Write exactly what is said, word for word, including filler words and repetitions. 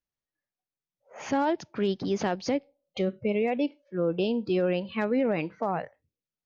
Salt Creek is subject to periodic flooding during heavy rainfall.